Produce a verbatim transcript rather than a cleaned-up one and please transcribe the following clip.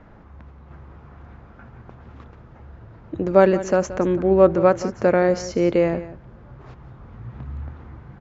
два лица стамбула двадцать вторая серия